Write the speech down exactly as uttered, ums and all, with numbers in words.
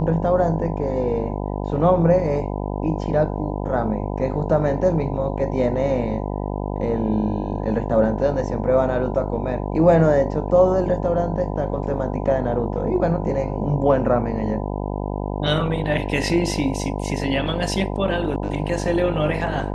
un restaurante que su nombre es Ichiraku Ramen, que es justamente el mismo que tiene el, el restaurante donde siempre va Naruto a comer. Y bueno, de hecho todo el restaurante está con temática de Naruto. Y bueno, tienen un buen ramen allá. Ah, mira, es que sí, sí, sí, si se llaman así es por algo. Tienes que hacerle honores a,